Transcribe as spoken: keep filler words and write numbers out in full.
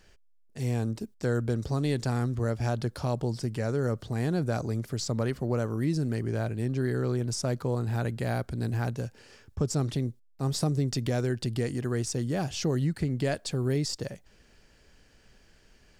And there have been plenty of times where I've had to cobble together a plan of that length for somebody for whatever reason. Maybe they had an injury early in the cycle and had a gap, and then had to put something um, something together to get you to race day. Yeah, sure, you can get to race day.